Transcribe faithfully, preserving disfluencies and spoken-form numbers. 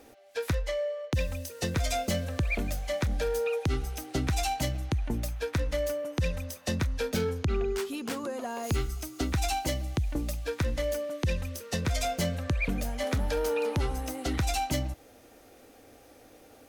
He blew it like